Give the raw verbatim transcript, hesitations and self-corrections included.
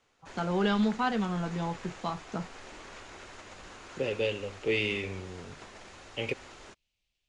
Lo volevamo fare ma non l'abbiamo più fatta. Beh, bello. Poi mh, anche